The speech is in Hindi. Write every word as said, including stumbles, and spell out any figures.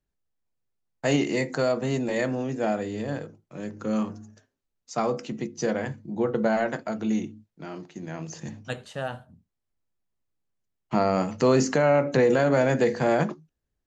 भाई एक अभी नया मूवी आ रही है। एक साउथ की पिक्चर है, गुड बैड अगली नाम की नाम से। अच्छा। हाँ, तो इसका ट्रेलर मैंने देखा है।